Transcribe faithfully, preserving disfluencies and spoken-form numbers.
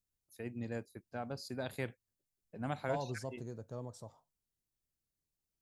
في عيد ميلاد في بتاع، بس ده اخر. انما الحلويات اه بالظبط الشرقيه، كده كلامك صح.